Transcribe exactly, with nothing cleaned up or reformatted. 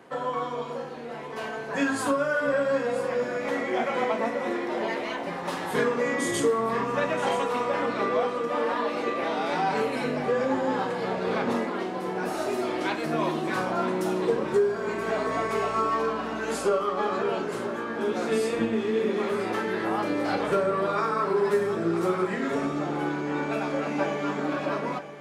This way, feeling strong. That I will love you.